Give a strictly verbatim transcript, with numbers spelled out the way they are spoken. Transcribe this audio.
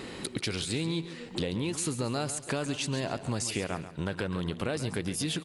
учреждений, для них создана сказочная атмосфера. Накануне праздника детишек